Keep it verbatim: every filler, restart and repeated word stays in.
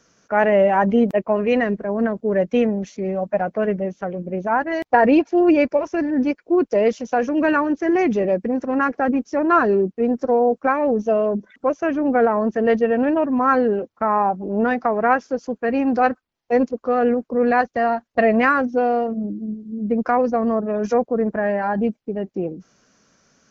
care Adi le convine împreună cu Retim și operatorii de salubrizare, tariful ei pot să-l discute și să ajungă la o înțelegere printr-un act adițional, printr-o clauză. Pot să ajungă la o înțelegere. Nu e normal ca noi ca oraș să suferim doar pentru că lucrurile astea trenează din cauza unor jocuri între Adi și Retim.